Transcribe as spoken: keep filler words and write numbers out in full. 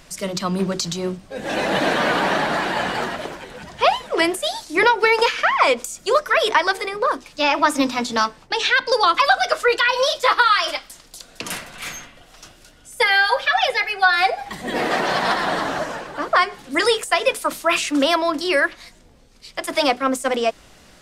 He's gonna tell me what to do. Hey, Lindsay, you're not wearing a hat. You look great. I love the new look. Yeah, it wasn't intentional. My hat blew off. I look like a freak. I need to hide. So, how is everyone? Well, I'm really excited for Fresh Mammal Year. That's a thing I promised somebody I...